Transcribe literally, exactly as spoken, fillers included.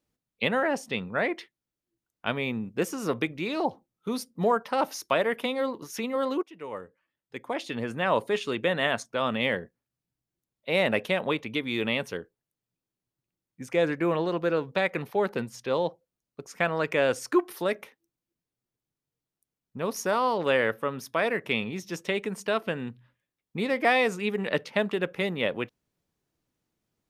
Interesting, right? I mean, this is a big deal. Who's more tough, Spider King or Senior Luchador? The question has now officially been asked on air. And I can't wait to give you an answer. These guys are doing a little bit of back and forth and still. Looks kind of like a scoop flick. No sell there from Spider King. He's just taking stuff and neither guy has even attempted a pin yet, which